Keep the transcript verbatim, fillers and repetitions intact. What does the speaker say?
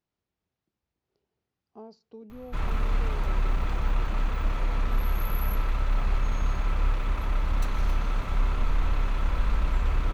А студио